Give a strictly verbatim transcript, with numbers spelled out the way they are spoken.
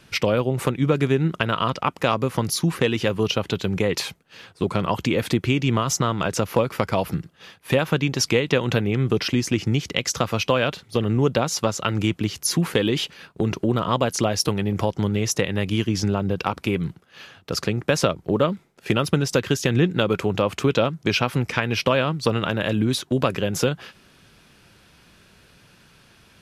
Steuerung von Übergewinnen, eine Art Abgabe von zufällig erwirtschaftetem Geld. So kann auch die F D P die Maßnahmen als Erfolg verkaufen. Fair verdientes Geld der Unternehmen wird schließlich nicht extra versteuert, sondern nur das, was angeblich zufällig und ohne Arbeitsleistung in den Portemonnaies der Energieriesen landet, abgeben. Das klingt besser, oder? Finanzminister Christian Lindner betonte auf Twitter, wir schaffen keine Steuer, sondern eine Erlösobergrenze.